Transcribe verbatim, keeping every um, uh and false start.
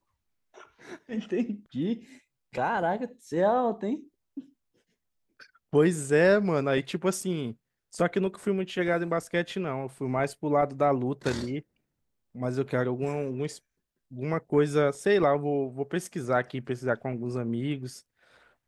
Entendi. Caraca, você é alto, hein? Pois é, mano. Aí, tipo assim. Só que eu nunca fui muito chegado em basquete, não. Eu fui mais pro lado da luta ali. Mas eu quero alguma, algum es- alguma coisa, sei lá, eu vou, vou pesquisar aqui, pesquisar com alguns amigos.